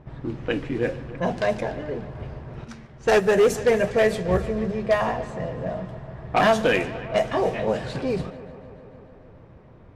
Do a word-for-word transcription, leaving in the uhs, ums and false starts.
Thank you. I think I do. So, but it's been a pleasure working with you guys. And uh, I'll stay. Oh, well, excuse me.